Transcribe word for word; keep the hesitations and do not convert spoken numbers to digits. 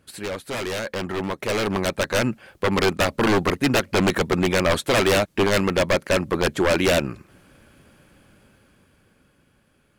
Menteri Australia Andrew McKellar mengatakan pemerintah perlu bertindak demi kepentingan Australia dengan mendapatkan pengecualian.